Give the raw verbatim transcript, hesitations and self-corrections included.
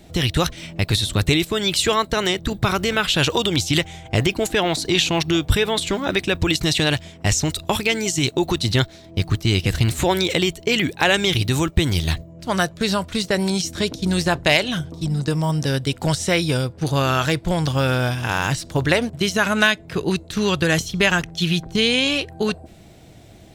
territoire, que ce soit téléphonique, sur internet ou par démarchage au domicile. Des conférences, échanges de prévention avec la police nationale sont organisés au quotidien. Écoutez Catherine Fournier, elle est élue à la mairie de Volpénil. On a de plus en plus d'administrés qui nous appellent, qui nous demandent des conseils pour répondre à ce problème. Des arnaques autour de la cyberactivité, autour